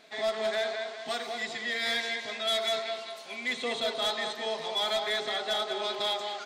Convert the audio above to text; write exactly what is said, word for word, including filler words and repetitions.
पर्व है, पर इसलिए है कि पंद्रह अगस्त उन्नीस सौ सैतालीस को हमारा देश आजाद हुआ था।